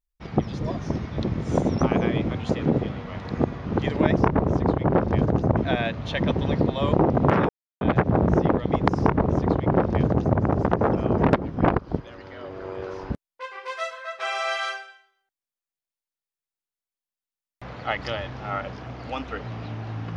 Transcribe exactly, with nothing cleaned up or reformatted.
We just lost. I, I understand the feeling, right? Either way, six week boot camp. Uh, check out the link below. Uh, see Ramid's six week boot camp. Oh, there we go. All right, go ahead. All right, one three.